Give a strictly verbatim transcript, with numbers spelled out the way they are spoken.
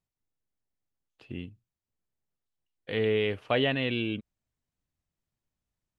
Sí. Eh, fallan el...